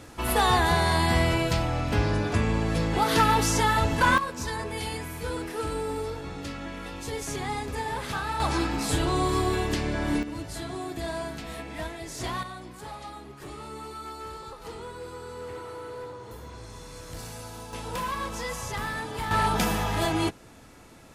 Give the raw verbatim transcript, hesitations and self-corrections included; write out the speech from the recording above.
我好想抱着你诉苦，却显得好无助，无助的让人想痛苦。我只想要和你